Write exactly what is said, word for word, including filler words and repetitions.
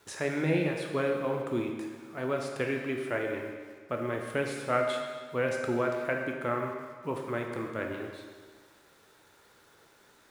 As I may as well own to it, I was terribly frightened, but my first thoughts were as to what had become of my companions.